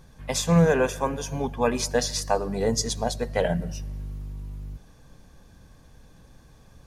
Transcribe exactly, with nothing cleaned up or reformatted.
Es uno de los fondos mutualistas estadounidenses más veteranos.